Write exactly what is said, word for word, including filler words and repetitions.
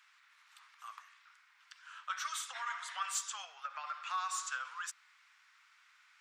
Amen. A true story was once told about a pastor who received